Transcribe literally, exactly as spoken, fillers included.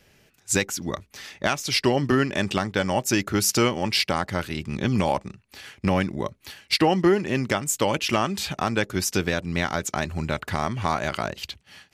sechs Uhr. Erste Sturmböen entlang der Nordseeküste und starker Regen im Norden. neun Uhr. Sturmböen in ganz Deutschland. An der Küste werden mehr als hundert Kilometer pro Stunde erreicht.